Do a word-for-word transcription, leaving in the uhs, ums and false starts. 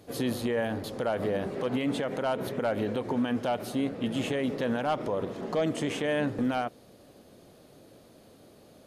Decyzję w sprawie podjęcia prac, w sprawie dokumentacji i dzisiaj ten raport kończy się na